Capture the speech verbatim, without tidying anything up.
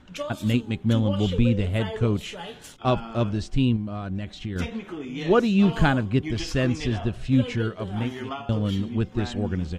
Nate McMillan will be the head coach of, of this team uh, next year. What do you kind of get the sense is the future of Nate McMillan with this organization?